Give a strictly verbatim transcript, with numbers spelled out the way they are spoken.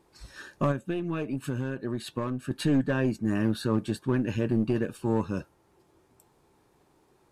I've been waiting for her to respond for two days now, so I just went ahead and did it for her.